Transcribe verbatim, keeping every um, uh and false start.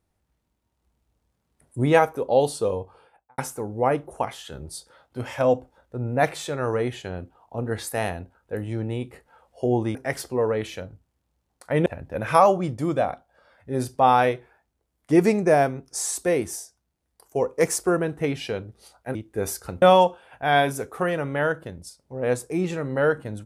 We have to also ask the right questions to help the next generation understand their unique, holy exploration. And how we do that is by giving them space for experimentation and this country. You know, as Korean Americans or as Asian Americans,